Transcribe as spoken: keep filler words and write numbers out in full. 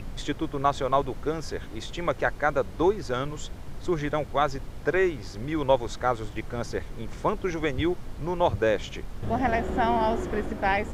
O Instituto Nacional do Câncer estima que a cada dois anos surgirão quase três mil novos casos de câncer infanto-juvenil no Nordeste. Com relação aos principais